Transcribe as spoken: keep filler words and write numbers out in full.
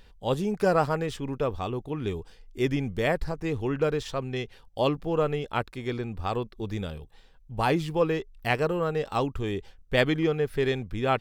অজিঙ্কা রাহানে শুরুটা ভালো করলেও এদিন ব্যাট হাতে হোল্ডারের সামনে অল্প রানেই আটকে গেলেন ভারত অধিনায়ক। বাইশ বলে এগারো রানে আউট হয়ে প্যাভিলিয়নে ফেরেন বিরাট